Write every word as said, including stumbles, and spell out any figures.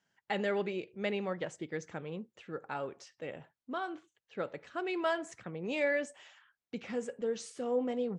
And there will be many more guest speakers coming throughout the month, throughout the coming months, coming years, because there's so many